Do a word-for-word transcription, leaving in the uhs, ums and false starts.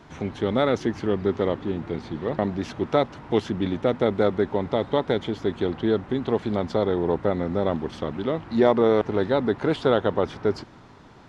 funcționarea secțiilor de terapie intensivă. Am discutat posibilitatea de a deconta toate aceste cheltuieli printr-o finanțare europeană nerambursabilă, iar legat de creșterea capacității